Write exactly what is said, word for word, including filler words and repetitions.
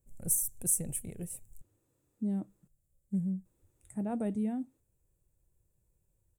ist ein bisschen schwierig. Ja. Mhm. Kada, bei dir?